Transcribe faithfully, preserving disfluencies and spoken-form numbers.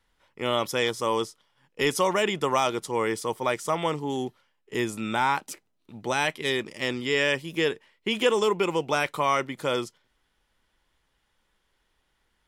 You know what I'm saying? So it's it's already derogatory. So for like someone who is not black and and yeah, he get he get a little bit of a black card because